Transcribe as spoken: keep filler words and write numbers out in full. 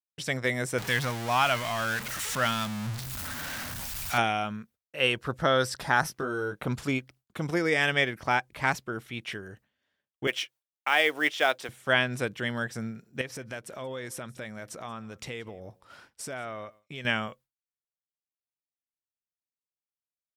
interesting thing is that there's a lot of art from um, a proposed Casper complete, completely animated Cla- Casper feature, which I reached out to friends at DreamWorks, and they've said that's always something that's on the table. So, you know,